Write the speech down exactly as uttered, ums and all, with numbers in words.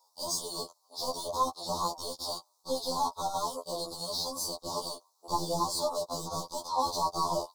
इसलिए यदि आप यहाँ देखें तो यह अमाइन एलिमिनेशन से पहले गलियासों में परिवर्तित हो जाता है।